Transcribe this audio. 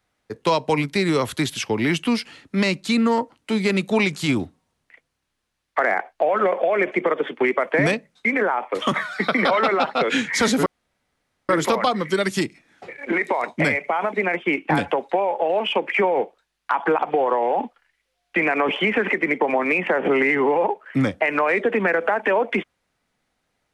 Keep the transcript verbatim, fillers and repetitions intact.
το απολυτήριο αυτής της σχολής τους με εκείνο του Γενικού Λυκείου. Ωραία. Όλο, όλη αυτή η πρόταση που είπατε ναι. είναι λάθος. είναι όλο λάθος. Σας ευχαριστώ. Λοιπόν, πάμε από την αρχή. Λοιπόν, ναι. ε, πάμε από την αρχή. Ναι. Θα το πω όσο πιο απλά μπορώ. Την ανοχή σας και την υπομονή σας λίγο. Ναι. Εννοείται ότι με ρωτάτε ό,τι